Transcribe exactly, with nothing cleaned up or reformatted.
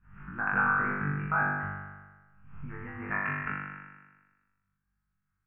la, la principal, y ella dirá que sí.